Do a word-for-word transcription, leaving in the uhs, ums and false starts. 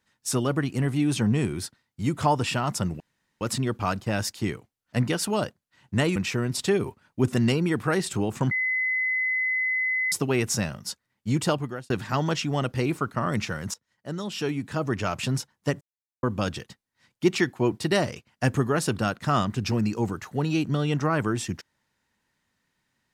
Celebrity interviews or news, you call the shots on what's in your podcast queue. And guess what? Now you have insurance too, with the Name Your Price tool from Progressive. The way it sounds. You tell Progressive how much you want to pay for car insurance, and they'll show you coverage options that fit your budget. Get your quote today at Progressive dot com to join the over twenty-eight million drivers who